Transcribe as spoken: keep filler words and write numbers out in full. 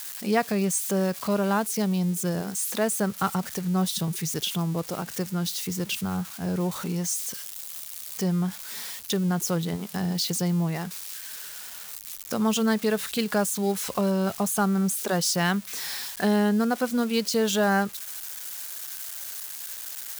Jaka jest korelacja między stresem a aktywnością fizyczną, bo to aktywność fizyczna, ruch jest tym, czym na co dzień się zajmuję. To może najpierw kilka słów o, o samym stresie. No na pewno wiecie, że